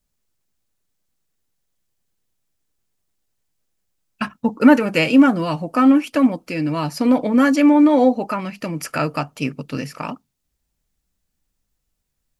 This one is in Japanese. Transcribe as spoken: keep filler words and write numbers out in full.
あ、ほ、待って待って、今のは他の人もっていうのは、その同じものを他の人も使うかっていうことですか？